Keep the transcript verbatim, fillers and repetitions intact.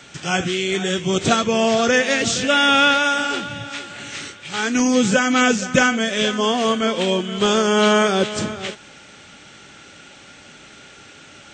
قبیله و تبار عشقم هنوزم از دم امام امت